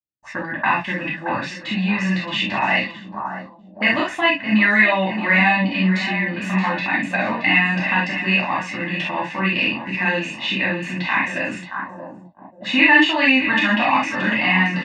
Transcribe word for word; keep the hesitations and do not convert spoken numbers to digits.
after the divorce to use until she died. It looks like Muriel ran into some hard times, though, and had to flee Oxford in twelve forty-eight because she owed some taxes. She eventually returned to Oxford and